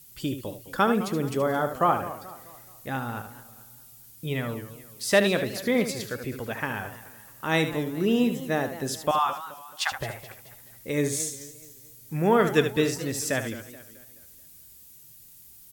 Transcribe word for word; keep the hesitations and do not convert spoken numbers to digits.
people coming to enjoy our product, uh, you know, setting up experiences for people to have. I believe that this bot, Chapek, is more of the business savvy